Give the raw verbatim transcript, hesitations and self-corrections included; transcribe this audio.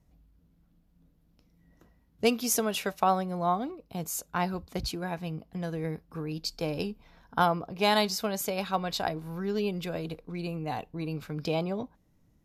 Thank you so much for following along. It's I hope that you are having another great day. Um, again, I just want to say how much I really enjoyed reading that reading from Daniel.